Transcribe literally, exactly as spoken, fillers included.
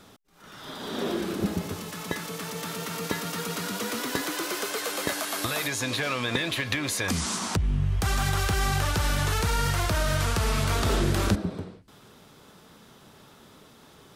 Ladies and gentlemen, introducing